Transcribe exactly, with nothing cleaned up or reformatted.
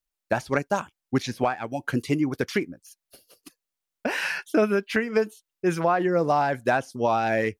That's what I thought, which is why I won't continue with the treatments. So the treatments is why you're alive. That's why